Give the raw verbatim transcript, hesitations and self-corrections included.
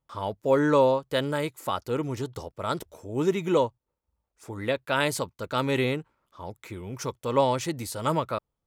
हांव पडलों तेन्ना एक फातर म्हज्या धोंपरांत खोल रिगलो. फुडल्या कांय सप्तकांमेरेन हांव खेळूंक शकतलों अशें दिसना म्हाका.